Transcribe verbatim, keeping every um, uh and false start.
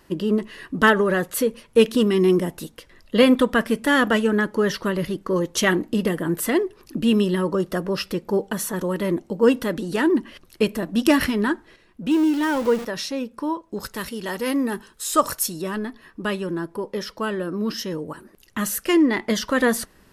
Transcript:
egin baloratze ekimenengatik. Lehen topaketa Baionako Eskualerriko etxean iragantzen, bi mila hogeita bosteko azaroaren hogeita bian, eta bigarrena, bi mila hogeita seiko urtarrilaren zortzian Baionako Eskual Museoan. Azken eskuaraz